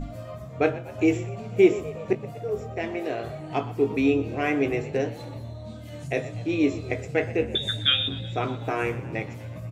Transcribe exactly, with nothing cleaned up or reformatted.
But is his physical stamina up to being Prime Minister, as he is expected to come sometime next